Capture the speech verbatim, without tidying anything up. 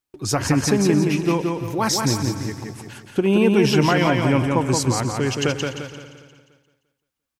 zachęcenie ludzi do własnych wypieków, które nie dość, że mają wyjątkowy smak, to jeszcze